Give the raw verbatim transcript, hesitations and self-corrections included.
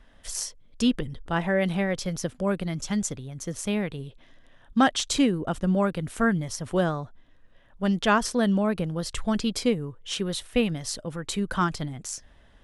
deepened by her inheritance of Morgan intensity and sincerity, much, too, of the Morgan firmness of will. When Jocelyn Morgan was twenty-two, she was famous over two continents.